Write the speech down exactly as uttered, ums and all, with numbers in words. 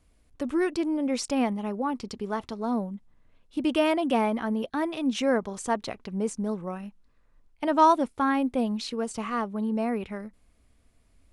The brute didn't understand that I wanted to be left alone. He began again on the unendurable subject of Miss Milroy, and of all the fine things she was to have when he married her.